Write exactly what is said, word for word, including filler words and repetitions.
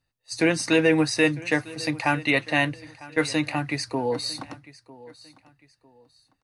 Students living within Jefferson County attend Jefferson County Schools.